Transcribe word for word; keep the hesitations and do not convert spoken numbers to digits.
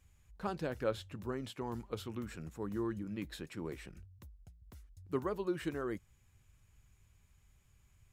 Contact us to brainstorm a solution for your unique situation. The revolutionary